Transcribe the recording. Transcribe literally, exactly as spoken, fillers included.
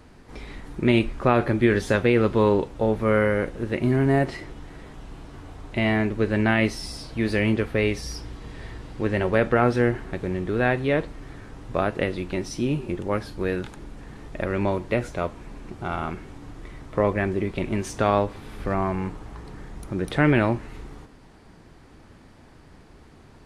make cloud computers available over the internet and with a nice user interface within a web browser. I couldn't do that yet, but as you can see, it works with a remote desktop um, program that you can install from, from the terminal.